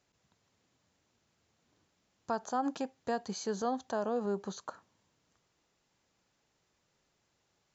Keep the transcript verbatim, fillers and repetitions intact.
пацанки пятый сезон второй выпуск